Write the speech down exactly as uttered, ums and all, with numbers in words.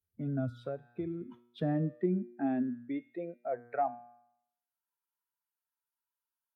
in a circle, chanting and beating a drum.